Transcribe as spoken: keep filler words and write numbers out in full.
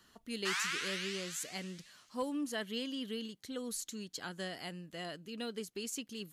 populated areas, and homes are really, really close to each other, and uh, you know, there's basically